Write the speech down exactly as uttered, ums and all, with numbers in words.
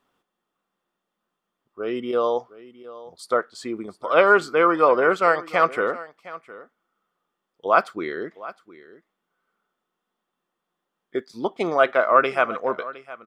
Radial. Radial. We'll start to see if we can. There's. There we go. There's our encounter. There's our encounter. Well, that's weird. Well, that's weird. It's looking like I already have an orbit.